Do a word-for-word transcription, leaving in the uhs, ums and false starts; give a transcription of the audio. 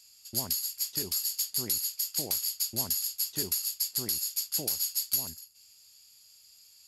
One, two, three, four. One, two, three, four. One.